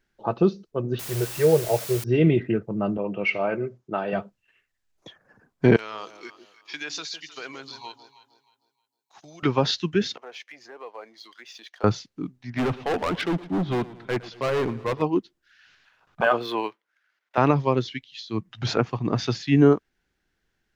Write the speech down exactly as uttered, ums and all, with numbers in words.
hattest und sich die Missionen auch nur semi viel voneinander unterscheiden, naja. Ja, ich finde, Assassin's Creed war immer so cool, was du bist, aber das Spiel selber war nicht so richtig krass. Die, die davor waren schon cool, so Teil zwei und Brotherhood. Aber ja. so, danach war das wirklich so, du bist einfach ein Assassine